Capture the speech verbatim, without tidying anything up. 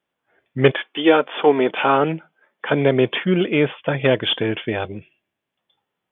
Mit Diazomethan kann der Methylester hergestellt werden.